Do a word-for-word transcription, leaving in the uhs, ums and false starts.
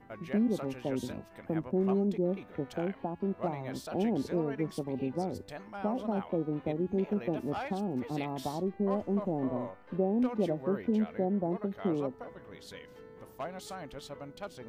A jet such as yourself can have a plum-tick time, running at such accelerating speeds as ten miles an hour. It merely defies physics. Oh, oh, oh. Don't you worry, Johnny. Motor cars are perfectly safe. The finest scientists have been testing